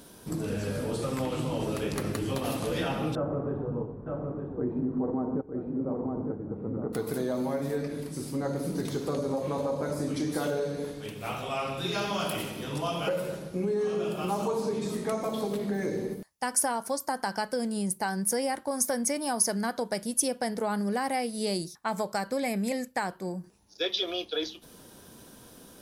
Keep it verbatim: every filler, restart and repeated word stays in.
sto nouă de zona doi, atunci Păi și informația, păi și informația, pentru că pe trei ianuarie se spunea că sunt exceptați de la plata taxei cei care... Păi dacă la întâi ianuarie, el nu avea... Nu e, n-a fost specificat absolut nicăieri. Taxa a fost atacată în instanță, iar constanțenii au semnat o petiție pentru anularea ei. Avocatul Emil Tatu. zece mii trei sute